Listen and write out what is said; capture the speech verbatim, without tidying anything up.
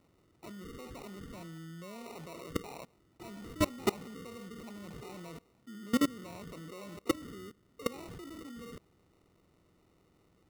and you start to understand more about yourself. And from that, instead of becoming a time of neediness and going crazy, it actually becomes a